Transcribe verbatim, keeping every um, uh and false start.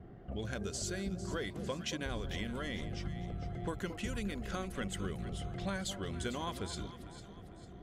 will have the same great functionality and range for computing in conference rooms, classrooms, and offices.